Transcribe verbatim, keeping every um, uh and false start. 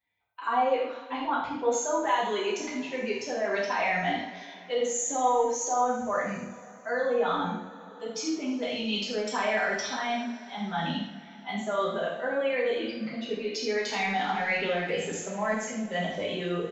I I want people so badly to contribute to their retirement. It is so, so important early on. The two things that you need to retire are time and money, and so the earlier that you can contribute to your retirement on a regular basis, the more it's gonna benefit you